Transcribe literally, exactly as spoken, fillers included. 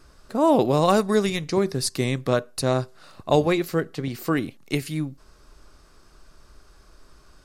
Oh, well, I really enjoyed this game, but uh, I'll wait for it to be free. If you